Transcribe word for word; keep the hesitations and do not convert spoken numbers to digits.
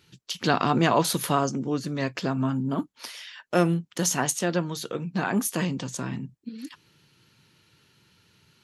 Die haben ja auch so Phasen, wo sie mehr klammern, ne? Ähm, das heißt ja, da muss irgendeine Angst dahinter sein. Mhm.